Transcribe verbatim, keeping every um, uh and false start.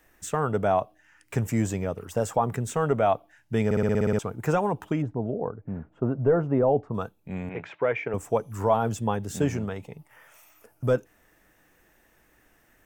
concerned about confusing others. That's why I'm concerned about being a because I want to please the Lord. Mm. So that there's the ultimate mm. expression of what drives my decision making. Mm. But